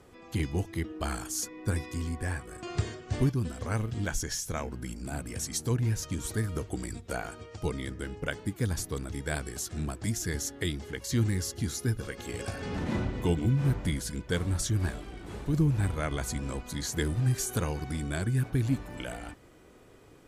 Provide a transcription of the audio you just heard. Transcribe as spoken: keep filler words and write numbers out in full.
que evoque paz, tranquilidad. Puedo narrar las extraordinarias historias que usted documenta, poniendo en práctica las tonalidades, matices e inflexiones que usted requiera. Con un matiz internacional, puedo narrar la sinopsis de una extraordinaria película.